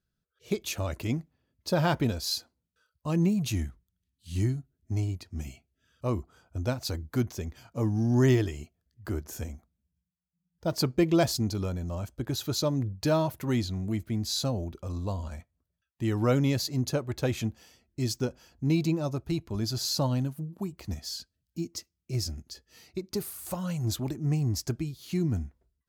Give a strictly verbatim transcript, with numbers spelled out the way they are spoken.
Hitchhiking to happiness. I need you. You need me. Oh, and that's a good thing. A really good thing. That's a big lesson to learn in life because for some daft reason we've been sold a lie. The erroneous interpretation is that needing other people is a sign of weakness. It isn't. It defines what it means to be human.